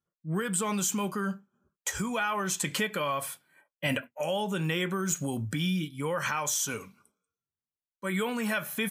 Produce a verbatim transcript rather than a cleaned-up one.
ribs on the smoker, two hours to kick off, and all the neighbors will be at your house soon. But you only have fifty